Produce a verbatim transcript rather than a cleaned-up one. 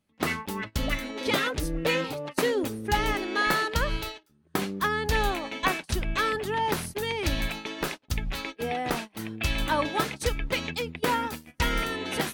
Can't be too flat, mama. I know how to undress me. Yeah, I want to be your fantasy.